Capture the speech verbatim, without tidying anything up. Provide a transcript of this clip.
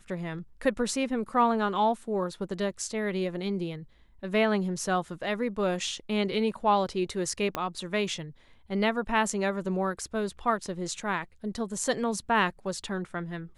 after him, could perceive him crawling on all fours with the dexterity of an Indian, availing himself of every bush and inequality to escape observation, and never passing over the more exposed parts of his track until the sentinel's back was turned from him.